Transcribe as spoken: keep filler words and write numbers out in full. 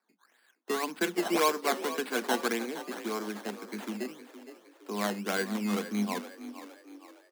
तो हम फिर किसी और बातों पे चर्चा करेंगे, किसी और विषय पे किसी दिन। तो आज गार्डनिंग और अपनी हॉबी